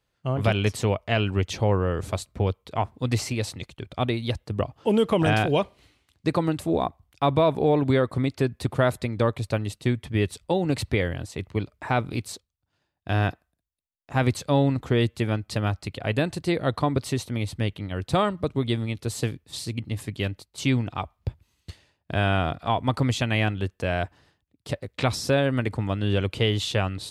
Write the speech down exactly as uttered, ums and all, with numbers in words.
Ja, väldigt så Eldritch horror fast på ett... Ja, och det ser snyggt ut. Ja, det är jättebra. Och nu kommer en eh, tvåa. Det kommer en tvåa. Above all, we are committed to crafting Darkest Dungeons two to be its own experience. It will have its... Uh, have its own creative and thematic identity. Our combat system is making a return, but we're giving it a significant tune-up. Uh, ja, man kommer känna igen lite k- klasser, men det kommer vara nya locations.